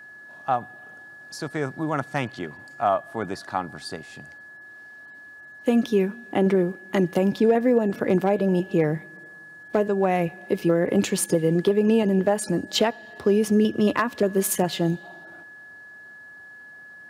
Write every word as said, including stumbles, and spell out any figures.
Uh, Sophia, we want to thank you uh, for this conversation. Thank you, Andrew, and thank you everyone for inviting me here. By the way, if you're interested in giving me an investment check, please meet me after this session.